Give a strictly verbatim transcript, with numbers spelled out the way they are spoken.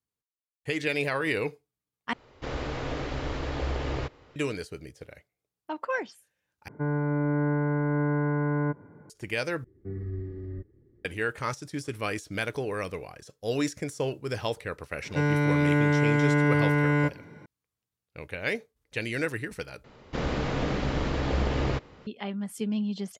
Hey, Jenny, how are you? I'm doing this with me today. Of course. Together, adhere constitutes advice, medical or otherwise. Always consult with a healthcare professional before making changes to a healthcare plan. Okay? Jenny, you're never here for that. I'm assuming you just